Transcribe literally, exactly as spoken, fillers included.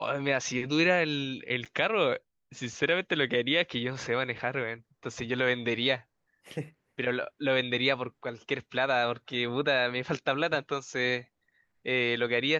Oye, mira, si yo tuviera el, el carro, sinceramente lo que haría es que yo no sé manejar, weón. Entonces yo lo vendería. Pero lo, lo vendería por cualquier plata, porque puta, me falta plata, entonces eh, lo que haría